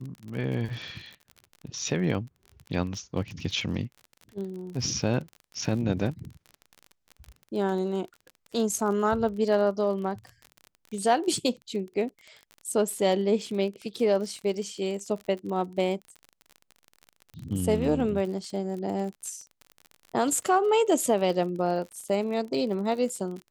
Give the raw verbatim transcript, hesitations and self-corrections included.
Ee, seviyorum yalnız vakit geçirmeyi. Hmm. Mesela sen neden? Yani insanlarla bir arada olmak güzel bir şey çünkü. Sosyalleşmek, fikir alışverişi, sohbet, muhabbet. Seviyorum Hmm, böyle şeyleri, evet. Yalnız kalmayı da severim bu arada. Sevmiyor değilim her insanın.